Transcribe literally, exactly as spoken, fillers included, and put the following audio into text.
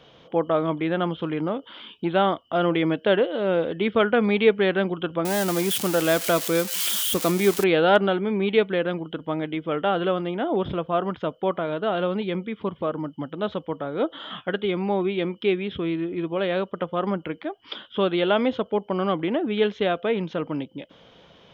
போட்டாங்க அப்படின்னு தான் நம்ம சொல்லியிருந்தோம். இதுதான் அதனுடைய மெத்தடு. டிஃபால்ட்டாக மீடியா பிளேயர் தான் கொடுத்துருப்பாங்க. நம்ம யூஸ் பண்ணுற லேப்டாப்பு, ஸோ கம்ப்யூட்டர் எதாக இருந்தாலுமே மீடியா பிளேயர் தான் கொடுத்துருப்பாங்க டிஃபால்ட்டாக. அதில் வந்தீங்கன்னா ஒரு சில ஃபார்மெட் சப்போர்ட் ஆகாது. அதில் வந்து எம்பி ஃபோர் ஃபார்மெட் மட்டும்தான் சப்போர்ட் ஆகும். அடுத்து எம்ஓவி, எம்கேவி, ஸோ இது இது போல் ஏகப்பட்ட ஃபார்மெட் இருக்குது. ஸோ அது எல்லாமே சப்போர்ட் பண்ணணும் அப்படின்னா விஎல்சி ஆப்பை இன்ஸ்டால் பண்ணிக்கங்க.